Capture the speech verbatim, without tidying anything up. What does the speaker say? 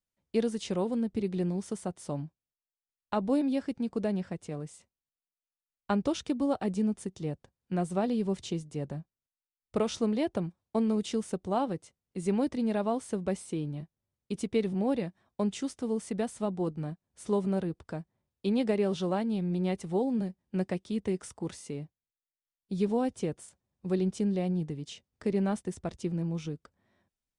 и разочарованно переглянулся с отцом. Обоим ехать никуда не хотелось. Антошке было одиннадцать лет, назвали его в честь деда. Прошлым летом он научился плавать, зимой тренировался в бассейне, и теперь в море он чувствовал себя свободно, словно рыбка, и не горел желанием менять волны на какие-то экскурсии. Его отец, Валентин Леонидович, коренастый спортивный мужик,